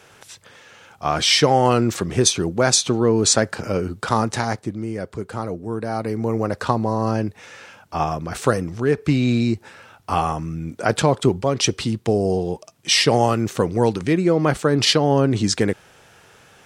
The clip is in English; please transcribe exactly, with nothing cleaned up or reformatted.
Uh, Sean from History of Westeros, I, uh, contacted me. I put kind of word out. Anyone want to come on? Uh, my friend Rippy. Um, I talked to a bunch of people. Sean from World of Video, my friend Sean, he's going to